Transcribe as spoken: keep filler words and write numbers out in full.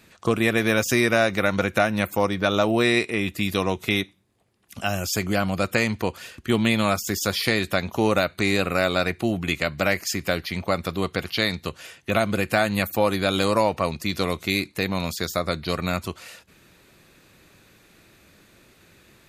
Corriere della Sera, Gran Bretagna fuori dalla U E, è il titolo che Uh, seguiamo da tempo, più o meno la stessa scelta ancora per la Repubblica, Brexit al cinquantadue per cento, Gran Bretagna fuori dall'Europa, un titolo che temo non sia stato aggiornato